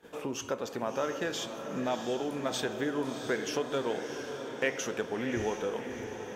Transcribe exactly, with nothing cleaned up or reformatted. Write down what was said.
Τους καταστηματάρχες να μπορούν να σερβίρουν περισσότερο έξω και πολύ λιγότερο